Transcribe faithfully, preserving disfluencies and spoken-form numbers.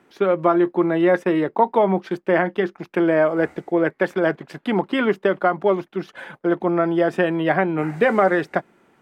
puolustusvaliokunnan jäsen ja kokoomuksesta, ja hän keskustelee, olette kuulleet tässä lähetyksessä Kimmo Kiljusta, joka on puolustusvaliokunnan jäsen, ja hän on demareista.